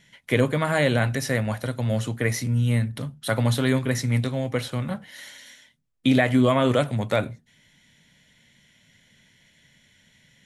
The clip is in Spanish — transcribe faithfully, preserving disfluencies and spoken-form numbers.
Creo que más adelante se demuestra como su crecimiento, o sea, como eso le dio un crecimiento como persona y le ayudó a madurar como tal.